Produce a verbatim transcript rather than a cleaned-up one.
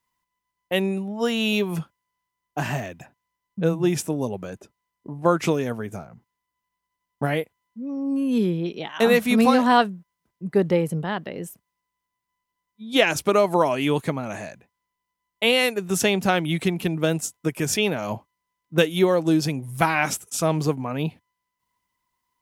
and leave ahead, at least a little bit, virtually every time. Right? Yeah. And if you I mean, play- you'll have good days and bad days. Yes, but overall, you will come out ahead. And at the same time, you can convince the casino that you are losing vast sums of money